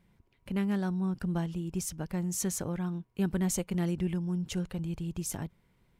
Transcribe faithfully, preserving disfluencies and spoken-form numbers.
Kenangan lama kembali disebabkan seseorang yang pernah saya kenali dulu munculkan diri di saat